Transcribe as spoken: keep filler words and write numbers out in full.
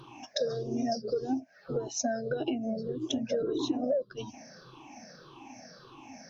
turabihagura ugasanga ibintu tubyubatseho akavuyo